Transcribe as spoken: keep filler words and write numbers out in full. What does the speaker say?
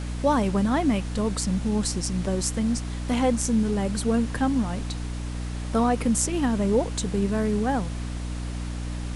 Why, when I make dogs and horses and those things, the heads and the legs won't come right, though I can see how they ought to be very well.